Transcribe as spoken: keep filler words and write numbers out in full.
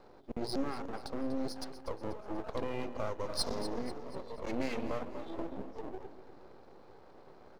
Bizimana Theoneste avuka mu karere ka Gakenke i Nemba